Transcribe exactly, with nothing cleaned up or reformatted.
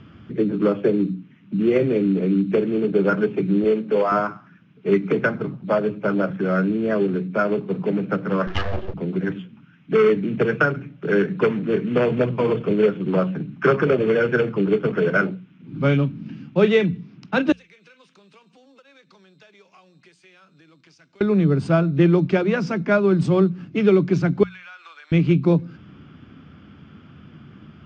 Ellos lo hacen bien en, en términos de darle seguimiento a eh, qué tan preocupada está la ciudadanía o el Estado por cómo está trabajando el Congreso. Eh, interesante, eh, con, eh, no, no todos los congresos lo hacen. Creo que lo debería hacer el Congreso Federal. Bueno, oye, antes de que entremos con Trump, un breve comentario, aunque sea, de lo que sacó el Universal, de lo que había sacado el Sol y de lo que sacó el Heraldo de México.